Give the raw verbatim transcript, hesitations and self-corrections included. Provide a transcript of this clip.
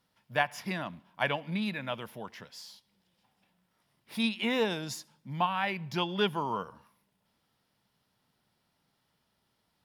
That's him. I don't need another fortress. He is my deliverer.